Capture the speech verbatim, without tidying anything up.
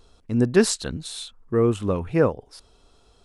In the distance rose low hills.